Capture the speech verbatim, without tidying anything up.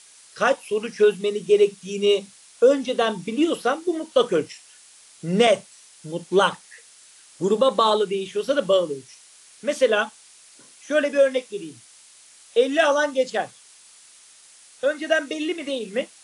kaç soru çözmeni gerektiğini önceden biliyorsan bu mutlak ölçüt. Net, mutlak. Gruba bağlı değişiyorsa da bağlı ölçüt. Mesela şöyle bir örnek vereyim. elli alan geçer. Önceden belli mi değil mi?